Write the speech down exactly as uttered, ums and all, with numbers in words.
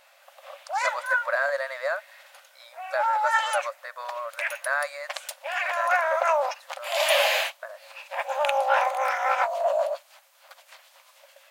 la postemporada de la N B A. Y claro, en el básquetbol aposté por Denver Nuggets, para ti.